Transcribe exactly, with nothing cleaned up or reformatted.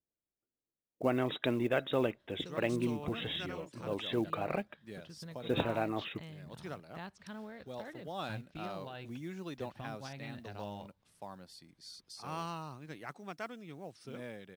Quan els candidats electes prenguin possessió del seu càrrec, cessaran el suplement. Well, for one, uh, we usually don't have standalone pharmacies. So... 아, 그러니까 약국 따로 있는 경우가 없어요? 네, 네.